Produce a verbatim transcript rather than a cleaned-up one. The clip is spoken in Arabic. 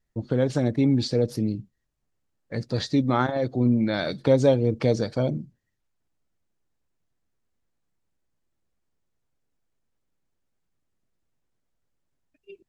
وخلال سنتين مش ثلاث سنين. التشطيب معاه يكون كذا غير كذا، فاهم؟